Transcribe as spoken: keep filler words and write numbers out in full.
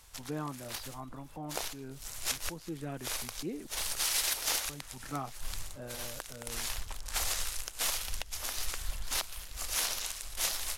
le gouverne se rendront compte qu'il faut ce genre de métier. Il faudra euh, euh,